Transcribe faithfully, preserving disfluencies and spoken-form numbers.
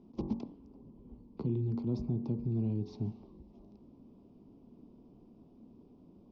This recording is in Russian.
калина красная так не нравится